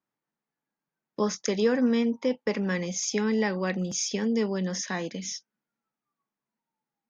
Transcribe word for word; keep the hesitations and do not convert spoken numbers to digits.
Posteriormente permaneció en la guarnición de Buenos Aires.